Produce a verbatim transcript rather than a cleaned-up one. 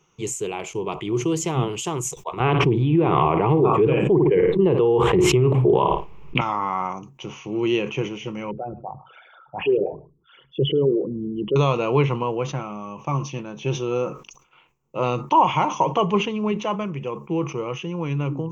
意思来说吧，比如说像上次我妈住医院啊，然后我觉得护士真的都很辛苦。那这服务业确实是没有办法。是，其实我你知道的，为什么我想放弃呢？其实，呃，倒还好，倒不是因为加班比较多，主要是因为呢工。